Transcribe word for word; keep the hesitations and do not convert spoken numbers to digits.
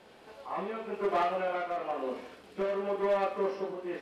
আমিও কিন্তু বাগান এলাকার মানুষ, জন্মদোয়া তোর